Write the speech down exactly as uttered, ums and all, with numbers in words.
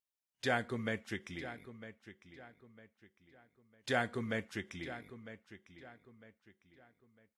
Diagometrically, diagometrically, diagometrically, diagometrically, diagometrically, diagometrically, diagometrically.